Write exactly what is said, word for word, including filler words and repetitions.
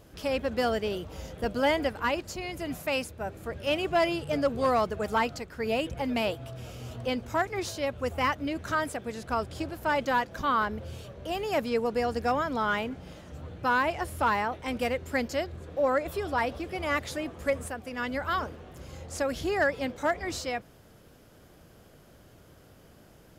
capability, the blend of iTunes and Facebook for anybody in the world that would like to create and make. In partnership with that new concept, which is called Cubify dot com, any of you will be able to go online, buy a file and get it printed, or if you like, you can actually print something on your own. So here, in partnership